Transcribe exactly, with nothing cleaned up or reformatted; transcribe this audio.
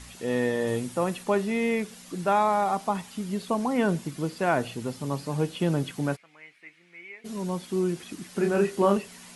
É, então a gente pode dar a partir disso amanhã. O que, que você acha dessa nossa rotina? A gente começa amanhã às seis e meia, os nossos os primeiros planos.